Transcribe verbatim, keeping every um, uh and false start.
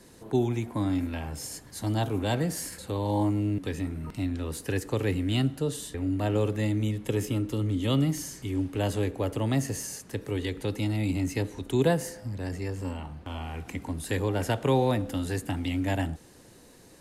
público en las zonas rurales. Son pues en, en los tres corregimientos, un valor de mil trescientos millones y un plazo de cuatro meses. Este proyecto tiene vigencias futuras gracias a, a que el Consejo las aprobó, entonces también garantizan